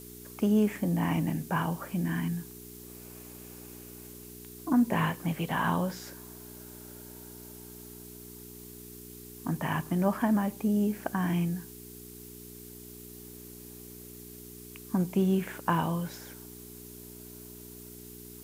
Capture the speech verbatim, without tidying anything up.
tief in deinen Bauch hinein und atme wieder aus. Und atme noch einmal tief ein und tief aus.